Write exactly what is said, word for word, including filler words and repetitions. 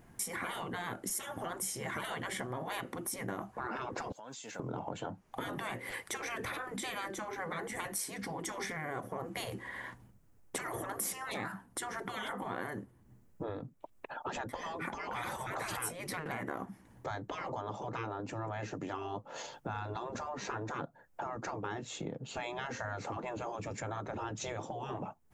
旗，还有一个镶黄旗，还有一个什么我也不记得。还有正黄旗什么的，好像。嗯，对，就是他们这个就是完全旗主就是皇帝，就是皇亲呀，就是多尔衮。嗯，而且多尔多尔衮还有皇太极之类的。对，多尔衮的后代呢，就认为是比较呃能征善战，他是正白旗，所以应该是朝廷最后就觉得对他寄予厚望吧。